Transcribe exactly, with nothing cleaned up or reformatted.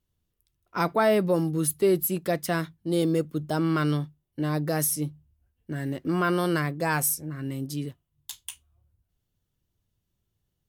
Akwa Ibom bụ steeti kacha na-emepụta mmanụ na gaasị na Naịjirịa.